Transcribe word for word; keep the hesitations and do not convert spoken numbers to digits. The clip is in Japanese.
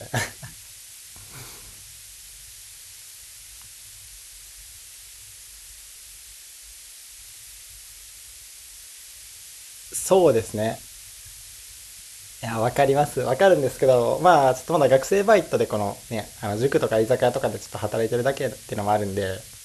そうですね。いや、わかります。わかるんですけど、まあ、ちょっとまだ学生バイトでこのね、あの塾とか居酒屋とかでちょっと働いてるだけっていうのもあるんで、